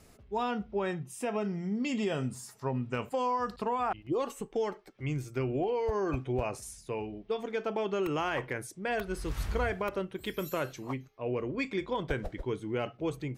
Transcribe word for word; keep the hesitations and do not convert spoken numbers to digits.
one point seven millions from the fourth try. Your support means the world to us, so don't forget about the like and smash the subscribe button to keep in touch with our weekly content, because we are posting